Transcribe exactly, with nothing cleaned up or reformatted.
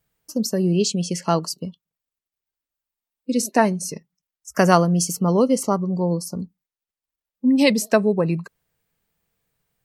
свою речь миссис Хауксби. «Перестаньте», — сказала миссис Маллови слабым голосом. «У меня и без того болит».